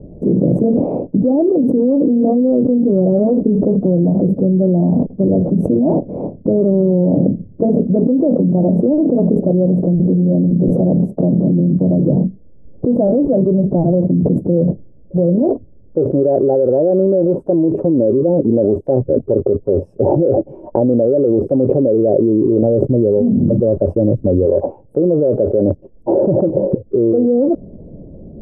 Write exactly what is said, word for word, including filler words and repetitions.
Ya en el sur no lo he considerado justo por la cuestión de la, de la oficina, pero pues de punto de comparación creo que estaría bastante bien empezar a buscar también por allá. ¿Tú sabes de algún estado que esté bueno? Pues mira, la verdad a mí me gusta mucho Mérida y me gusta porque pues a mi novia le gusta mucho Mérida y, y una vez me llevó de vacaciones, me llevó, fuimos de vacaciones. y,